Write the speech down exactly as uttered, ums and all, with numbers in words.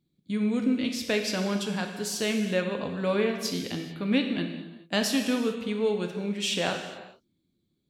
You wouldn't expect someone to have the same level of loyalty and commitment as you do with people with whom you share